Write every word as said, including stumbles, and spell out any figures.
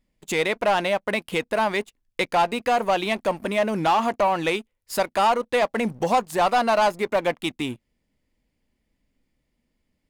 ਚਚੇਰੇ ਭਰਾ ਨੇ ਆਪਣੇ ਖੇਤਰਾਂ ਵਿੱਚ ਏਕਾਧਿਕਾਰ ਵਾਲੀਆਂ ਕੰਪਨੀਆਂ ਨੂੰ ਨਾ ਹਟਾਉਣ ਲਈ ਸਰਕਾਰ ਉੱਤੇ ਆਪਣੀ ਬਹੁਤ ਜ਼ਿਆਦਾ ਨਾਰਾਜ਼ਗੀ ਪ੍ਰਗਟ ਕੀਤੀ।